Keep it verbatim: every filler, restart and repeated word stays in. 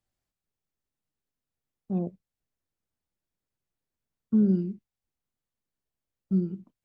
어, 음, 음.